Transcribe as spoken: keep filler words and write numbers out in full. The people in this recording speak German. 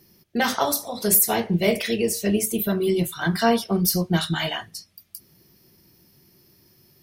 Nach Ausbruch des Zweiten Weltkrieges verließ die Familie Frankreich und zog nach Mailand.